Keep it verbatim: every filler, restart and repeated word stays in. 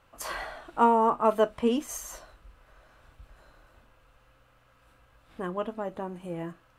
our other piece. Now what have I done here?